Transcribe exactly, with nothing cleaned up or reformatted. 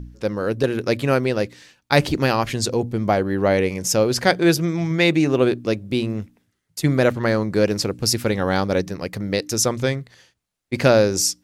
them or like, you know what I mean? Like I keep my options open by rewriting. And so it was kind of, it was maybe a little bit like being too meta for my own good and sort of pussyfooting around that I didn't like commit to something because